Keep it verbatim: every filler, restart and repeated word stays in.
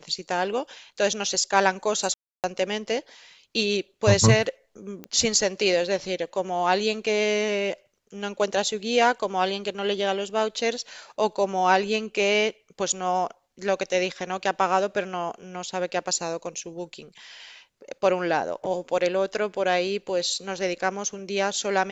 necesita algo, entonces nos escalan cosas constantemente y puede uh-huh. ser sin sentido, es decir, como alguien que no encuentra su guía, como alguien que no le llega los vouchers o como alguien que, pues no, lo que te dije, ¿no? Que ha pagado pero no, no sabe qué ha pasado con su booking, por un lado, o por el otro, por ahí, pues nos dedicamos un día solamente